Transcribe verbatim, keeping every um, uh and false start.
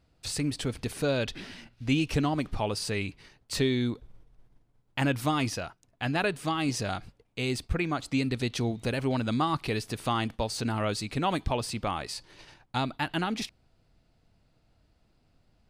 seems to have deferred the economic policy to an advisor. And that advisor is pretty much the individual that everyone in the market has defined Bolsonaro's economic policy by. Um, and, and I'm just